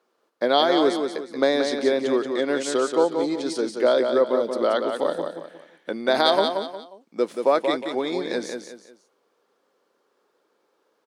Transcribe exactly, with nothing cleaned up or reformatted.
And I was, was managed to get into her inner circle, me, just as a guy who grew up on a tobacco farm. And now, the fucking queen is